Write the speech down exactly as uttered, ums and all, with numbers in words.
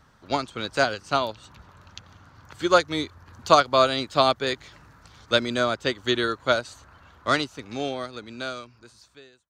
once when it's at its house. If you'd like me to talk about any topic, let me know. I take video requests or anything more, let me know. This is Fizz.